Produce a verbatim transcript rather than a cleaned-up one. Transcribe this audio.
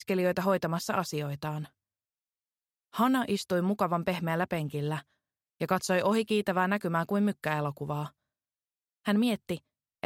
opiskelijoita hoitamassa asioitaan. Hana istui mukavan pehmeällä penkillä ja katsoi ohi kiitävää näkymää kuin mykkäelokuvaa. Hän mietti,